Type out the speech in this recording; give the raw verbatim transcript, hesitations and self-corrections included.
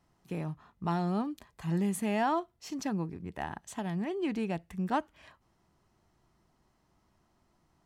게요. 마음 달래세요. 신청곡입니다. 사랑은 유리 같은 것.